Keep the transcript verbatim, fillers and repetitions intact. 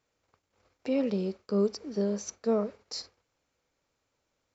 Barely got the skirt.